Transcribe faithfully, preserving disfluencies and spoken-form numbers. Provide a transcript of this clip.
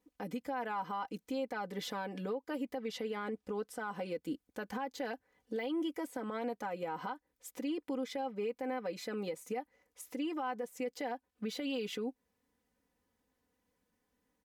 अधिकाराः इत्येतादृशान् लोकहितविषयान् प्रोत्साहयति तथा च लैङ्गिकसमानतायाः, स्त्रीपुरुषवेतनवैषम्यस्य, स्त्रीवादस्य च विषयेषु